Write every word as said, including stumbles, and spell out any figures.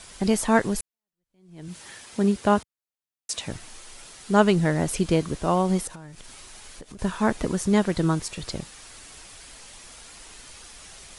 and his heart was sad within him when he thought of her, loving her as he did with all his heart, but with a heart that was never demonstrative.